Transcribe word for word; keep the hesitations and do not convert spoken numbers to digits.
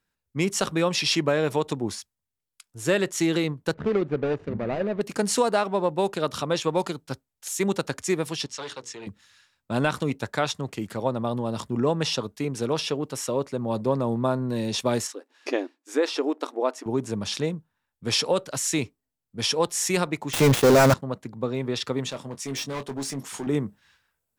מי צריך ביום שישי בערב אוטובוס? זה לצעירים, תתחילו את זה בעשר בלילה, ותיכנסו עד ארבע בבוקר, עד חמש בבוקר, תשימו את התקציב איפה שצריך לצעירים. ואנחנו התעקשנו כעיקרון, אמרנו, אנחנו לא משרתים, זה לא שירות הסעות למועדון האומן שבע עשרה. כן. זה שירות תחבורה ציבורית, זה משלים, ושעות עשי, בשעות שיא הביקושים שאלה אנחנו מתגברים, ויש קווים שאנחנו מוצאים שני אוטובוסים כפולים,